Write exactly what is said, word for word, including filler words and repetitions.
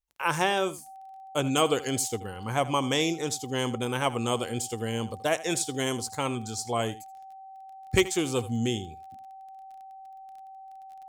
I have another Instagram. I have my main Instagram, but then I have another Instagram. But that Instagram is kind of just like pictures of me.